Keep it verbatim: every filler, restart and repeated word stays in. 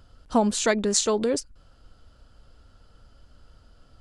Holmes shrugged his shoulders.